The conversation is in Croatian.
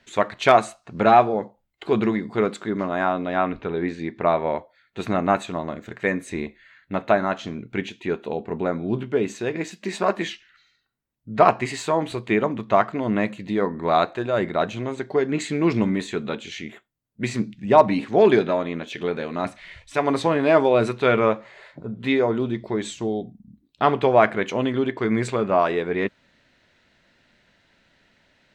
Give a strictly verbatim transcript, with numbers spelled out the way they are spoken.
svaka čast, bravo. Tko drugi u Hrvatskoj ima na, jav, na javnoj televiziji pravo, to je na nacionalnoj frekvenciji, na taj način pričati o, o problemu udbe i svega i se ti shvatiš, da, ti si s ovom satirom dotaknuo neki dio gledatelja i građana za koje nisi nužno mislio da ćeš ih, mislim, ja bi ih volio da oni inače gledaju nas, samo nas oni ne vole, zato jer dio ljudi koji su, ajmo to ovako reći, oni ljudi koji misle da je vrijedno